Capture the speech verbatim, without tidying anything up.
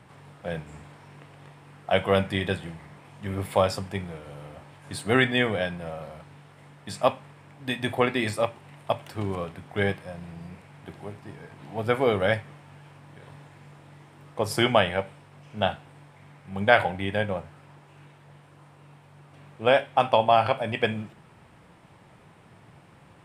and I guarantee that you you will find something uh, is very new and uh, is up the, the quality is up up to uh, the grade and the quality whatever right ก็ซื้อใหม่ครับนะมึงได้ของดีแน่นอนและอันต่อมาครับอันนี้เป็น